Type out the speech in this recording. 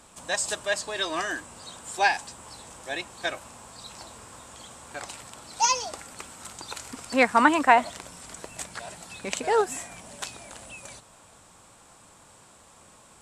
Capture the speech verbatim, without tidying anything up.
That's the best way to learn. Flat. Ready? Pedal. Pedal. Daddy. Here, hold my hand, Kaya. Here she goes.